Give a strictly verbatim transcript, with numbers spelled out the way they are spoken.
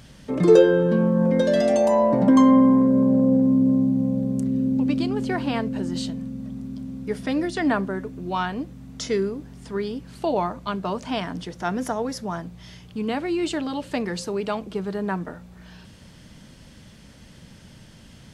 We'll begin with your hand position. Your fingers are numbered one, two, three, four on both hands. Your thumb is always one. You never use your little finger so we don't give it a number.